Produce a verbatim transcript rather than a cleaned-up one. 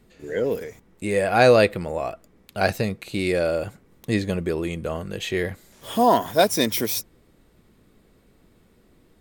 Really? Yeah, I like him a lot. I think he uh, he's going to be leaned on this year. Huh, that's interesting.